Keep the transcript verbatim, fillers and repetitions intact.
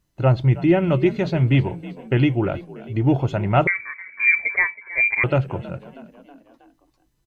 Transmitían noticias en vivo, películas, dibujos animados y otras cosas.